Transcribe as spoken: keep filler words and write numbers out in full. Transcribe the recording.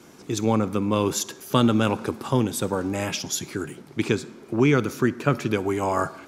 is one of the most fundamental components of our national security, because we are the free country that we are